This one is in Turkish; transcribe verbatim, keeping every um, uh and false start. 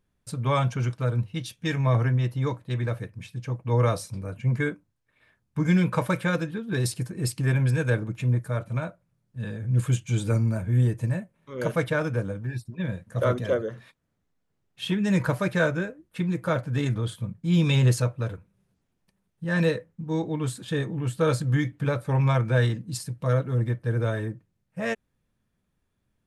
doğan çocukların hiçbir mahrumiyeti yok diye bir laf etmişti. Çok doğru aslında. Çünkü bugünün kafa kağıdı diyordu da eski eskilerimiz ne derdi bu kimlik kartına, e, nüfus cüzdanına, hüviyetine kafa Evet. kağıdı derler bilirsin değil mi? Kafa Tabii kağıdı. tabii. Şimdinin kafa kağıdı kimlik kartı değil dostum. E-mail hesapları. Yani bu ulus şey uluslararası büyük platformlar dahil, istihbarat örgütleri dahil